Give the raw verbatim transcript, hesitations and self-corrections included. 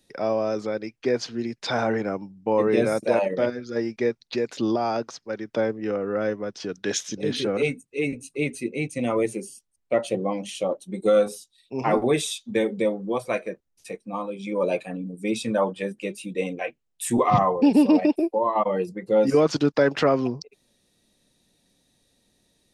hours and it gets really tiring and It boring. gets And there are tiring. times that you get jet lags by the time you arrive at your Eight, destination. eight, eight, eighteen, eighteen hours is such a long shot because I hmm wish there, there was like a technology or like an innovation that would just get you there in like two hours or like four hours You because want to do time travel?